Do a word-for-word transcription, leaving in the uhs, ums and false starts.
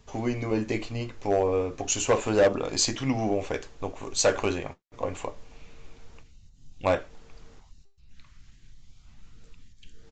trouver une nouvelle technique pour, euh, pour que ce soit faisable. Et c'est tout nouveau en fait. Donc ça a creusé, hein, encore une fois. Ouais.